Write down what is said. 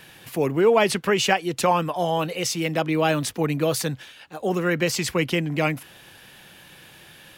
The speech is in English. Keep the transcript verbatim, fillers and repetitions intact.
Forward. We always appreciate your time on S E N W A on Sporting Goss, and uh, all the very best this weekend and going